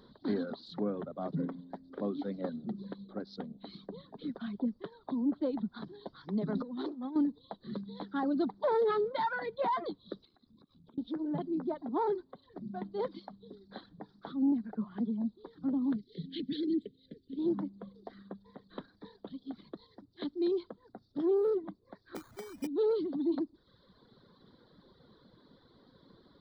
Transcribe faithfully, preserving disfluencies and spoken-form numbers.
Fear swirled about her, closing in, pressing. If I get home safe, I'll never go out alone. I was a fool, never again. If you let me get home, but this, I'll never go out again alone. I promise. Please, please, let me, please, please, please.